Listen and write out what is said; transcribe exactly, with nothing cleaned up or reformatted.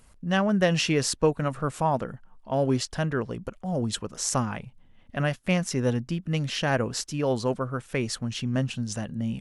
Now and then she has spoken of her father, always tenderly, but always with a sigh, and I fancy that a deepening shadow steals over her face when she mentions that name.